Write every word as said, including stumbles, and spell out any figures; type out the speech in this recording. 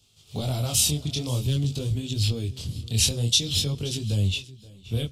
Guarará, cinco de novembro de dois mil e dezoito. Excelentíssimo senhor presidente, venho